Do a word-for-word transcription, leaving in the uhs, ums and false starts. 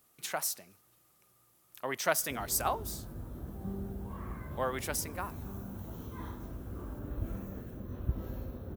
trusting? Are we trusting ourselves? Or are we trusting God?